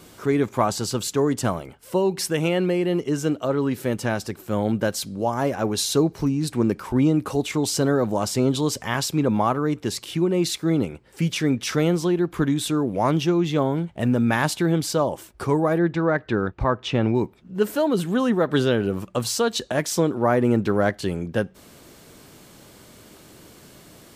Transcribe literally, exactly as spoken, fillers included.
creative process of storytelling. Folks, The Handmaiden is an utterly fantastic film. That's why I was so pleased when the Korean Cultural Center of Los Angeles asked me to moderate this Q and A screening featuring translator-producer Won Jo-jeong and the master himself, co-writer-director Park Chan-wook. The film is really representative of such excellent writing and directing that